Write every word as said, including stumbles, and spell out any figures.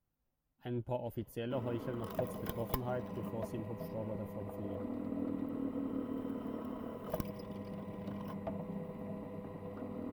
Ein paar Offizielle heucheln noch kurz Betroffenheit, bevor sie im Hubschrauber davonfliegen.